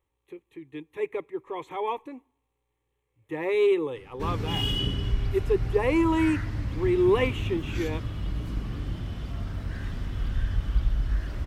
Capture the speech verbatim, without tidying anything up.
to, to take up your cross. How often? Daily. I love that. It's a daily relationship